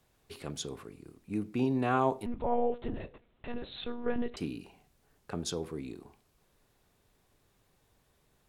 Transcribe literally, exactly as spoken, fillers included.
comes over you. You've been now involved in it, and a serenity comes over you.